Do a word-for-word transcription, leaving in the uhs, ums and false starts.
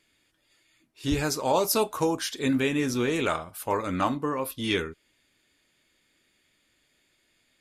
He has also coached in Venezuela for a number of years.